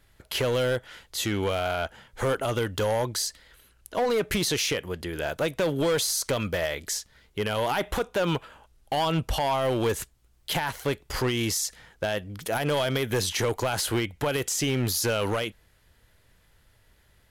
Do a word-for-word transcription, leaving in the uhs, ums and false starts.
killer to uh, hurt other dogs. Only a piece of shit would do that. Like the worst scumbags. You know, I put them on par with Catholic priests that, I know I made this joke last week, but it seems uh, right.